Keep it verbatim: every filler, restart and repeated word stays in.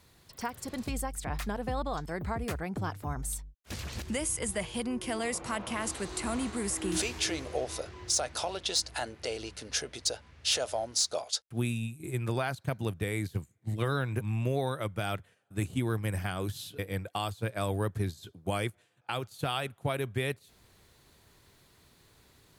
Tax, tip, and fees extra. Not available on third-party ordering platforms. This is the Hidden Killers podcast with Tony Brueski. Featuring author, psychologist, and daily contributor, Siobhan Scott. We, in the last couple of days, have learned more about the Hiraman house and Asa El-Rup, his wife, outside quite a bit.